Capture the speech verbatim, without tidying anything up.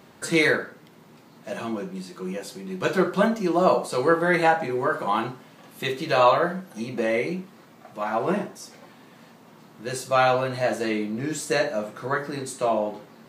here at Homewood Musical, yes we do. But they're plenty low, so we're very happy to work on fifty dollar eBay violins. This violin has a new set of correctly installed